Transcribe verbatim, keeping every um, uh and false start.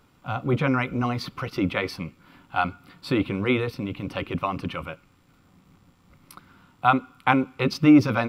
uh, we generate nice, pretty JSON. Um, so you can read it and you can take advantage of it. Um, and it's these event